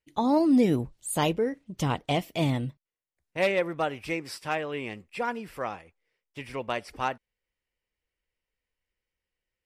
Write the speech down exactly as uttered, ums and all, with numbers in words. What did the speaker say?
All new cyber dot f m. Hey everybody, James Tiley and Johnny Fry, Digital Bytes Pod.